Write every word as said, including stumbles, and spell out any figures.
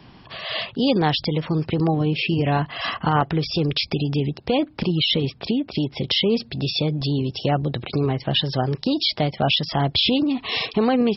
И наш телефон прямого эфира а, плюс семь четыре девять пять три шесть три тридцать шесть пятьдесят девять. Я буду принимать ваши звонки, читать ваши сообщения, и мы вместе